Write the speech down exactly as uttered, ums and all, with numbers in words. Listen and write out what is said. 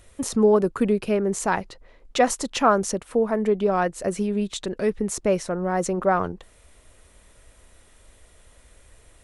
Once more the kudu came in sight, just a chance at four hundred yards as he reached an open space on rising ground.